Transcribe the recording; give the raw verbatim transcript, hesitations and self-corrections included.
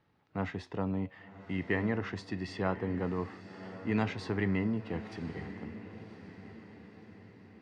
нашей страны, и пионеры шестидесятых годов, и наши современники октября.